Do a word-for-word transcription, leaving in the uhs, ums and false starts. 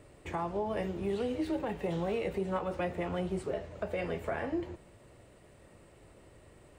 travel, and usually he's with my family. If he's not with my family, he's with a family friend.